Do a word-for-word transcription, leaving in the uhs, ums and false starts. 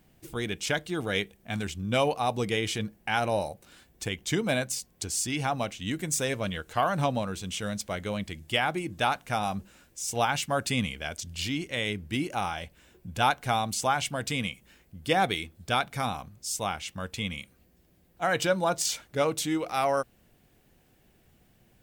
Free to check your rate, and there's no obligation at all. Take two minutes to see how much you can save on your car and homeowner's insurance by going to Gabi.com slash martini. That's G-A-B-I dot com slash martini. Gabi.com slash martini. All right, Jim, let's go to our